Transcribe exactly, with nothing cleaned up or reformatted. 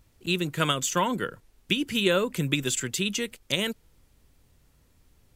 even come out stronger. B P O can be the strategic and